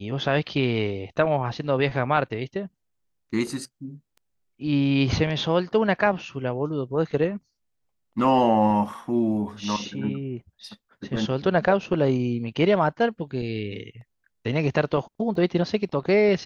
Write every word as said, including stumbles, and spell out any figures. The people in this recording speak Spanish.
Y vos sabés que estamos haciendo viaje a Marte, ¿viste? ¿Qué dices? Y se me soltó una cápsula, boludo, ¿podés creer? No, uh, no, tremendo. Sí, s- Te se cuento. soltó una cápsula y me quería matar porque tenía que estar todos juntos, ¿viste? No sé qué toqué,